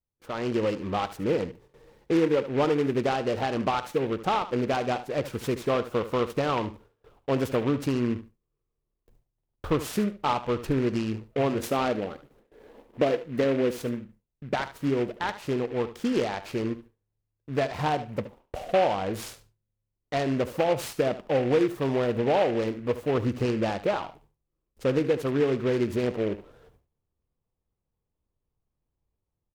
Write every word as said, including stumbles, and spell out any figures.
triangulate and box him in. He ended up running into the guy that had him boxed over top, and the guy got extra six yards for a first down on just a routine pursuit opportunity on the sideline. But there was some backfield action or key action that had the pause and the false step away from where the ball went before he came back out. So I think that's a really great example